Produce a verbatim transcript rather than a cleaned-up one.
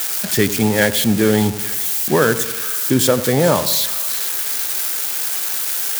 taking action, doing work, do something else.